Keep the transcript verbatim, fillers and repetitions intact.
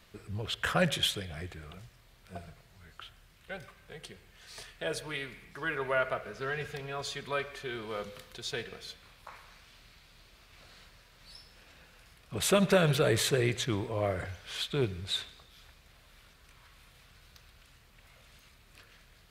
the most conscious thing I do. Uh, works. Good, thank you. As we get ready to wrap up, is there anything else you'd like to, uh, to say to us? Well, sometimes I say to our students,